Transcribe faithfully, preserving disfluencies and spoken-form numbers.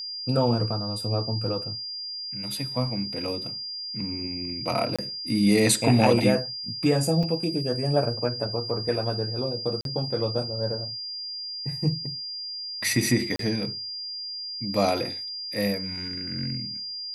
No, hermano, no se juega con pelota. No se juega con pelota. Mm, vale. Y es Eh, como... Ahí ti- ya piensas un poquito y ya tienes la respuesta, pues, porque la mayoría de los deportes con pelotas, la verdad. Sí, sí, ¿qué es eso? Vale. Em,